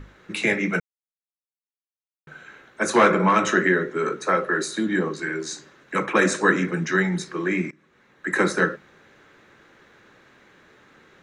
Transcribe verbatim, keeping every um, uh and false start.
You can't even. That's why the mantra here at the Tyler Perry Studios is a place where even dreams believe, because they're